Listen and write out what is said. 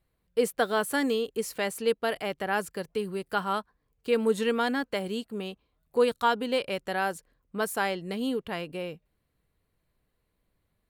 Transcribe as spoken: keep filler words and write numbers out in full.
استغاثہ نے اس فیصلے پر اعتراض کرتے ہوئے کہا کہ مجرمانہ تحریک میں کوئی قابل اعتراض مسائل نہیں اٹھائے گئے۔